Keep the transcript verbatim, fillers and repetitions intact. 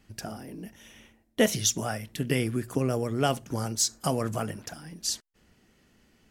Valentine. That is why today we call our loved ones our Valentines.